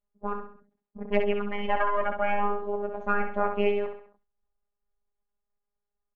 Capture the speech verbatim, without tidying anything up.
Y alguien me dirá, bueno, pues, ¿dónde pasó esto, aquello?